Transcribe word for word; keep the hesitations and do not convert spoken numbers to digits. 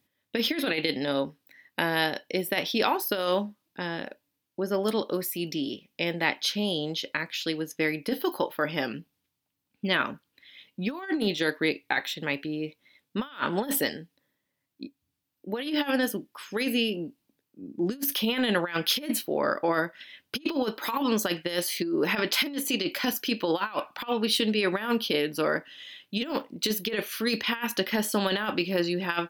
But here's what I didn't know, uh, is that he also uh, was a little O C D, and that change actually was very difficult for him. Now, your knee-jerk reaction might be, Mom, listen, what are you having this crazy loose cannon around kids for? Or people with problems like this who have a tendency to cuss people out probably shouldn't be around kids. Or you don't just get a free pass to cuss someone out because you have